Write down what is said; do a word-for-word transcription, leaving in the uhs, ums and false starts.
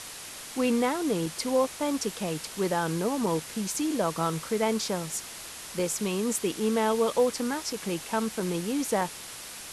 We now need to authenticate with our normal P C logon credentials. This means the email will automatically come from the user